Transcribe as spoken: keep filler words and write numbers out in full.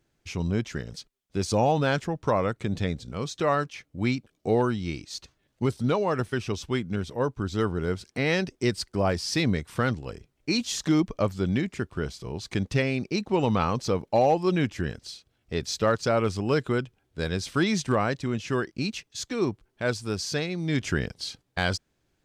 nutrients. This all-natural product contains no starch, wheat, or yeast, with no artificial sweeteners or preservatives, and it's glycemic friendly. Each scoop of the Nutri-Crystals contain equal amounts of all the nutrients. It starts out as a liquid, then is freeze-dried to ensure each scoop has the same nutrients as